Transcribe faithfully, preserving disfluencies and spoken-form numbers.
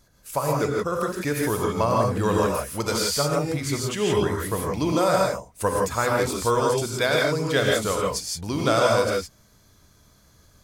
Find the perfect gift for the mom in your life with a stunning piece of jewelry from Blue Nile. From timeless pearls to dazzling gemstones, Blue Nile has